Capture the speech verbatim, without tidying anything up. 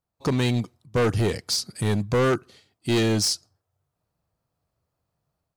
welcoming Bert Hicks. And Bert is